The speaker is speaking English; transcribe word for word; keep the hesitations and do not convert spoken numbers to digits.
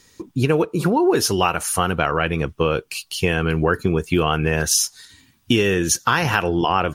You know, what, what was a lot of fun about writing a book, Kim, and working with you on this is I had a lot of